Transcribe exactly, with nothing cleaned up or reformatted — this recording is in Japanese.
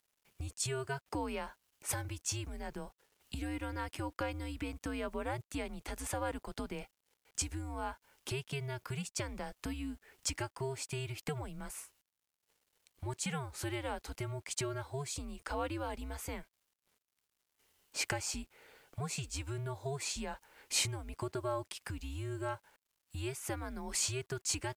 日曜学校や賛美チームなどいろいろな教会のイベントやボランティアに携わることで、自分は敬虔なクリスチャンだという自覚をしている人もいます。もちろんそれらはとても貴重な奉仕に変わりはありません。しかし、もし自分の奉仕や主の御言葉を聞く理由がイエス様の教えと違っ